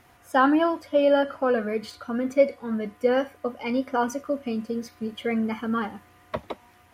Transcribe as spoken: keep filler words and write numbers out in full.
Samuel Taylor Coleridge commented on the dearth of any classical paintings featuring Nehemiah.